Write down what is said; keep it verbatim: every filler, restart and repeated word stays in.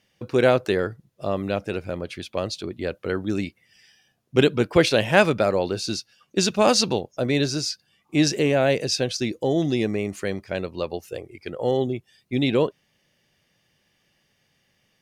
put out there. Um, not that I've had much response to it yet, but I really, but it, but the question I have about all this is, is it possible? I mean, is this, is A I essentially only a mainframe kind of level thing? You can only, you need only,